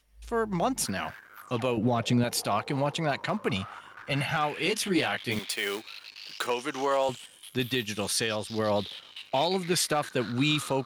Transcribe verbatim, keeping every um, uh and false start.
for months now about watching that stock and watching that company and how it's reacting to the COVID world, the digital sales world, all of the stuff that we focus